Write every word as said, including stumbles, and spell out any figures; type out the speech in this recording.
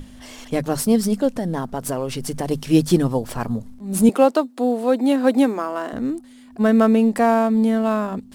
Jak vlastně vznikl ten nápad založit si tady květinovou farmu? Vzniklo to původně hodně malém. Moje maminka měla